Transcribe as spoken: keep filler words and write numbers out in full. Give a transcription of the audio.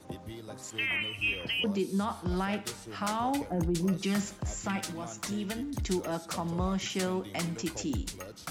Who did not like how a religious site was given to a commercial entity.